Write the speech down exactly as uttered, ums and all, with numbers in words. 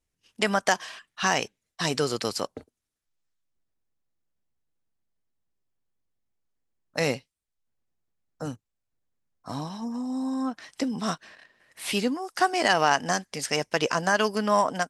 で、また、はい。はい、どうぞどうぞ。ええ。うん。ああ、でもまあ、フィルムカメラは、なんていうんですか、やっぱりアナログの、なん